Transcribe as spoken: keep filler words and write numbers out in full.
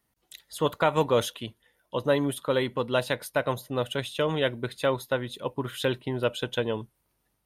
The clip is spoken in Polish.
"Słodkawo-gorzki!" oznajmił z kolei Podlasiak z taką stanowczością, jakby chciał stawić opór wszelkim zaprzeczeniom.